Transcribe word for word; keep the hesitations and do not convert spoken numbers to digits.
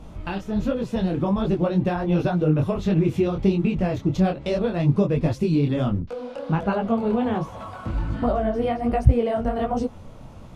Ascensores Cener, con más de cuarenta años dando el mejor servicio, te invita a escuchar Herrera en COPE Castilla y León. Marta Alarcón, muy buenas. Muy buenos días. En Castilla y León tendremos